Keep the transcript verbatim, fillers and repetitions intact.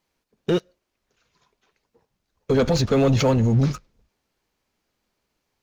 Mmh. Au Japon, c'est complètement différent au niveau bouffe.